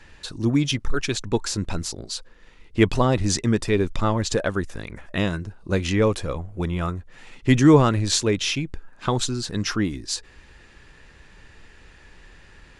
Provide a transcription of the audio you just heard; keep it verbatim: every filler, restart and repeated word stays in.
Luigi purchased books and pencils. He applied his imitative powers to everything, and, like Giotto, when young, he drew on his slate sheep, houses, and trees.